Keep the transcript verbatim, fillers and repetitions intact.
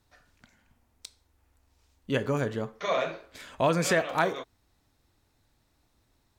Yeah, go ahead, Joe. Go ahead. I was gonna say no, no, I. Go.